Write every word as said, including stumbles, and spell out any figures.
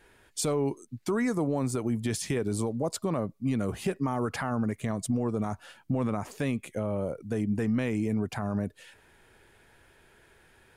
So three of the ones that we've just hit is what's going to, you know, hit my retirement accounts more than I more than I think uh, they they may in retirement.